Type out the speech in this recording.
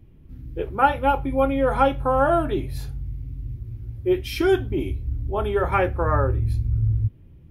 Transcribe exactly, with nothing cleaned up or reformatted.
It might not be one of your high priorities. It should be one of your high priorities.